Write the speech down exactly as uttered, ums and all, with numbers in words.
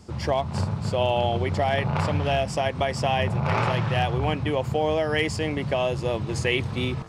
trucks, so we tried some of the side-by-sides and things like that. We wouldn't do a four-wheeler racing because of the safety.